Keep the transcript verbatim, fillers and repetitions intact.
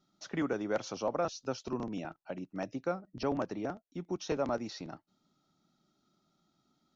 Va escriure diverses obres d'astronomia, aritmètica, geometria i potser de medicina.